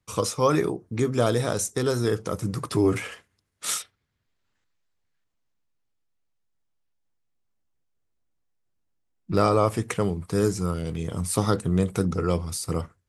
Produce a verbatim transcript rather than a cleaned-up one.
خصها لي وجيب لي عليها أسئلة زي بتاعت الدكتور. لا لا، فكرة ممتازة يعني، أنصحك إن أنت تجربها الصراحة.